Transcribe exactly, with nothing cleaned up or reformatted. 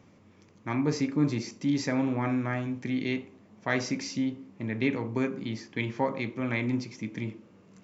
Number sequence is T seven one nine three eight five six C and date of birth is twenty four April nineteen sixty three